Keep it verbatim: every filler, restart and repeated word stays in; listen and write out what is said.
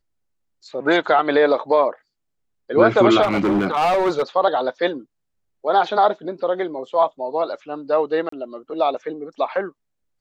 صديقي عامل ايه الاخبار؟ زي الوقت يا الفل، باشا انا الحمد كنت لله. عاوز اتفرج على فيلم. وانا عشان عارف ان انت راجل موسوعه في موضوع الافلام ده، ودايما لما بتقول لي على فيلم بيطلع حلو.